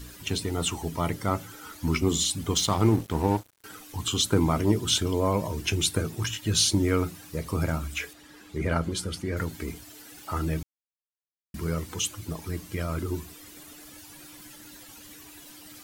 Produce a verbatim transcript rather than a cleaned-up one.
že stejná suchopárka, možnost dosáhnout toho, o co jste marně usiloval a o čem jste určitě snil jako hráč. Vyhrát mistrovství Evropy a nebo bojovat postup na olympiádu.